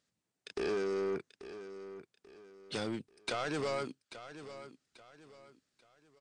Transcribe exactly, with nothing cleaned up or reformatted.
Ee, yani galiba galiba galiba galiba